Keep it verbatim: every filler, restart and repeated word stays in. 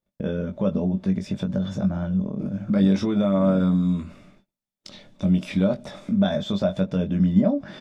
Euh, quoi d'autre? Qu'est-ce qu'il a fait récemment? Là? Ben, il a joué dans, euh, dans Mes culottes. Ben, ça, ça a fait euh, deux millions.